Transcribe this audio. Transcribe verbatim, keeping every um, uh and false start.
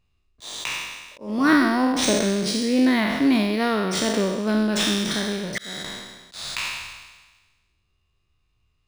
Omwana okusoma mu kibiina yafuna ebirabo bisatu okuva mu basomesa be bataano.